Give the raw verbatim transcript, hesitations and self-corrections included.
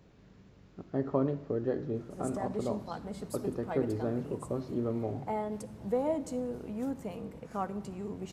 Iconic projects with unorthodox architectural designs will cost even more. And where do you think, according to you, we